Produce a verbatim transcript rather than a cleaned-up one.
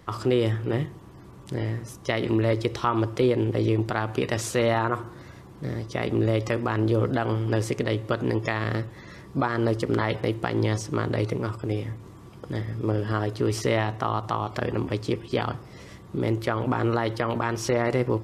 ở kia đấy chạy dùng lệ chỉ thòm một tiền để dùng pra bị ta xe nó chạy dùng lệ cho bạn vô đằng nơi sẽ cái đầy bật nâng cả ban nơi chấm này đây bà nhà mà đây từng ngọc này mở hai chui xe to to tới năm bảy chiếc giỏi mình chọn bàn lại chọn bàn xe đây